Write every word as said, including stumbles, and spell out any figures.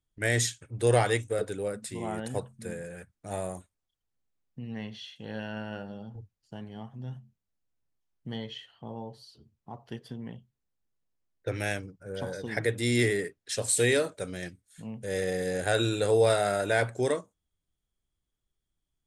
ماشي، الدور عليك بقى دور دلوقتي عليا. تحط اه آه، ماشي آه، ثانية واحدة. ماشي خلاص، حطيت في دماغي. تمام. آه شخصية. الحاجة دي شخصية، تمام. مم. آه هل هو لاعب كورة؟